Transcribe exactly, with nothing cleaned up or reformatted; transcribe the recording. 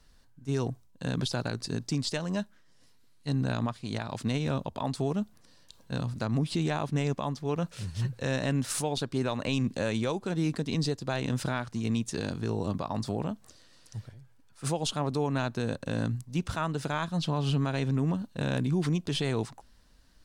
deel uh, bestaat uit uh, tien stellingen. En daar mag je ja of nee uh, op antwoorden. Uh, of daar moet je ja of nee op antwoorden. Mm-hmm. Uh, en vervolgens heb je dan één uh, joker die je kunt inzetten bij een vraag die je niet uh, wil uh, beantwoorden. Okay. Vervolgens gaan we door naar de uh, diepgaande vragen, zoals we ze maar even noemen. Uh, die hoeven niet per se over